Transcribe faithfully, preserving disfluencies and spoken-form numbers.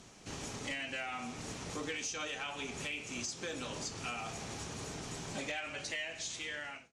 And um, we're going to show you how we paint these spindles. Uh, I got them attached here on